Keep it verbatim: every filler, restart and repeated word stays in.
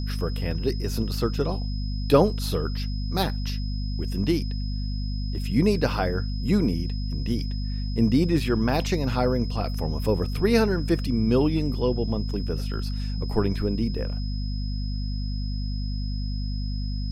for a candidate isn't a search at all. Don't search, match with Indeed. If you need to hire, you need Indeed. Indeed is your matching and hiring platform with over three hundred fifty million global monthly visitors, according to Indeed data.